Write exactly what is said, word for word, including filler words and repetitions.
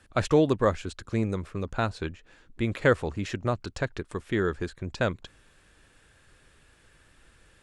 I stole the brushes to clean them from the passage, being careful he should not detect it for fear of his contempt.